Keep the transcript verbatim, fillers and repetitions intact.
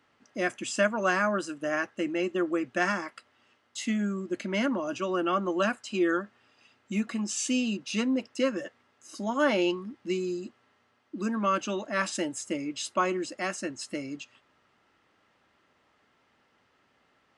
after several hours of that, they made their way back to the command module, and on the left here, you can see Jim McDivitt flying the Lunar Module ascent stage, Spider's ascent stage.